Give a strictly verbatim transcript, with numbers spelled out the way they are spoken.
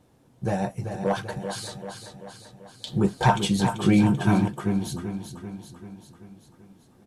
there in the blackness, with patches of green and crimson.